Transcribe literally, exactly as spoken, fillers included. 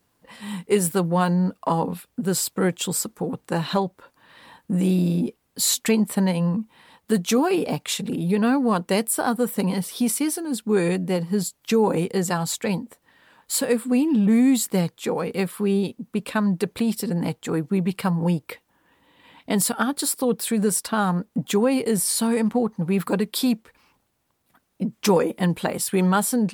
is the one of the spiritual support, the help, the strengthening, the joy, actually. You know what? That's the other thing. Is he says in his word that his joy is our strength. So if we lose that joy, if we become depleted in that joy, we become weak. And so I just thought through this time, joy is so important. We've got to keep joy in place. We mustn't